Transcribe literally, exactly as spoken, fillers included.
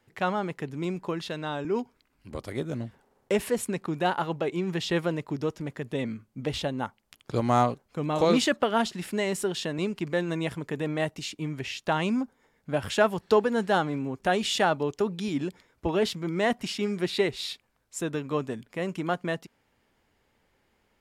כמה המקדמים כל שנה עלו? בוא תגיד לנו. אפס נקודה ארבעים ושבע נקודות מקדם בשנה. כלומר... כלומר, כל... מי שפרש לפני עשר שנים קיבל נניח מקדם מאה תשעים ושתיים, ועכשיו אותו בן אדם עם אותה אישה באותו גיל פורש ב-מאה תשעים ושש סדר גודל, כן? כמעט מאה...